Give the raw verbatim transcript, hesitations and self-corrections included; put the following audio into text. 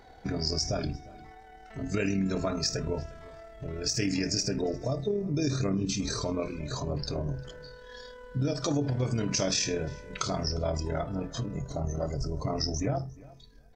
zostali wyeliminowani z tego, z tej wiedzy, z tego układu, by chronić ich honor i honor tronu. Dodatkowo po pewnym czasie klan Żurawia, no nie klan Żurawia, tylko klan Żółwia,